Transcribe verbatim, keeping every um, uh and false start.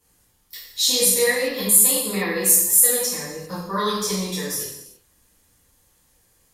She is buried in Saint Mary's Cemetery of Burlington, New Jersey.